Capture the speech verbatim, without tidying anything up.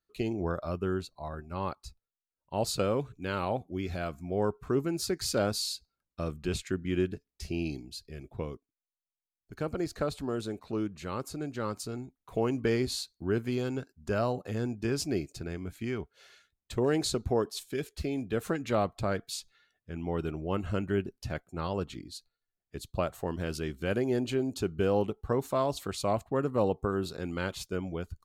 working where others are not. Also, now we have more proven success of distributed teams, end quote. The company's customers include Johnson and Johnson, Coinbase, Rivian, Dell, and Disney, to name a few. Turing supports fifteen different job types and more than one hundred technologies. Its platform has a vetting engine to build profiles for software developers and match them with